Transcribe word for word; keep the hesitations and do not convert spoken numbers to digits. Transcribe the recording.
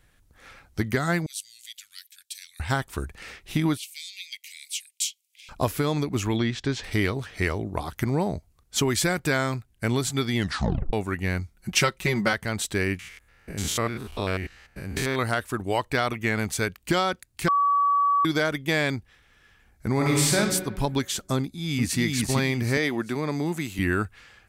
The guy was movie director Taylor Hackford. He was filming the concerts, a film that was released as Hail, Hail, Rock and Roll. So we sat down and listened to the intro over again, and Chuck came back on stage and started to play, and Taylor Hackford walked out again and said, cut, cut, do that again. And when he sensed the public's unease, he explained, hey, we're doing a movie here,